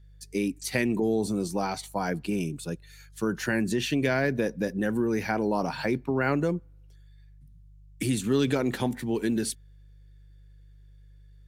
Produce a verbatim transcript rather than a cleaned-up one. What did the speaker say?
eight, ten goals in his last five games. Like for a transition guy that that never really had a lot of hype around him, he's really gotten comfortable in this.